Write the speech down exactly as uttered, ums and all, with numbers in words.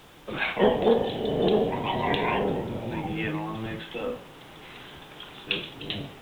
You get all mixed up.